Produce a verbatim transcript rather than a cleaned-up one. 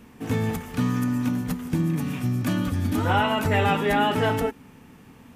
Nah, tilapia satu.